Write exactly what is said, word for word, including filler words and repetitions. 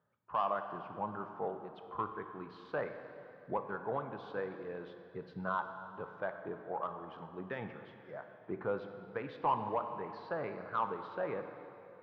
product is wonderful, it's perfectly safe. What they're going to say is it's not defective or unreasonably dangerous. Yeah. Because based on what they say and how they say it,